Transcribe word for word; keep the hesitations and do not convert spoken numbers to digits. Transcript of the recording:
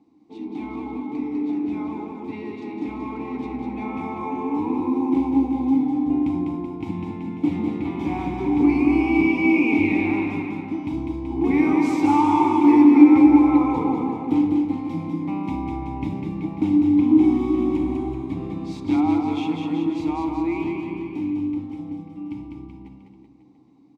Stars are shimmering softly.